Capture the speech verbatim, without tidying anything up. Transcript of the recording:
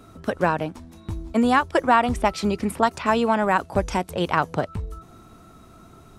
Output routing. In the output routing section, you can select how you want to route Quartet's eight output.